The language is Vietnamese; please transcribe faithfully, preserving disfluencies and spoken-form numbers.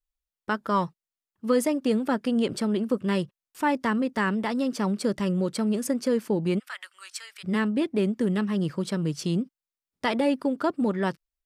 Parkour. Với danh tiếng và kinh nghiệm trong lĩnh vực này, Fight tám mươi tám đã nhanh chóng trở thành một trong những sân chơi phổ biến và được người chơi Việt Nam biết đến từ năm hai nghìn không trăm mười chín. Tại đây cung cấp một loạt